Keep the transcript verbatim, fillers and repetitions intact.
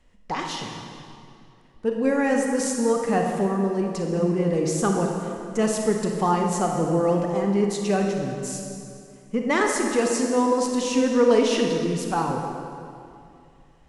dashing. But whereas this look had formerly denoted a somewhat desperate defiance of the world and its judgments, it now suggested an almost assured relation to these powers.